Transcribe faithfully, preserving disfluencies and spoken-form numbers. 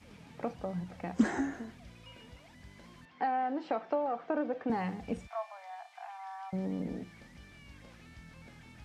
Просто таке. Е, ну що, хто, хто ризикне і спробує? Е,